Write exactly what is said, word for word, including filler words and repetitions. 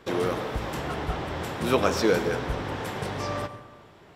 무조건 같이 찍어야 돼요.